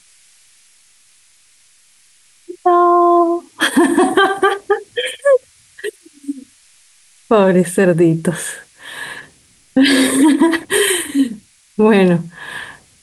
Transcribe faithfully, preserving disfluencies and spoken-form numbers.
No. Pobres cerditos. Bueno.